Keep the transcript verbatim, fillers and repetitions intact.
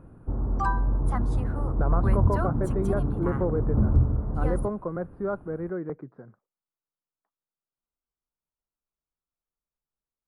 Damaskoko kafetegiak lepo beteta. Alepon komertzioak berriro irekitzen.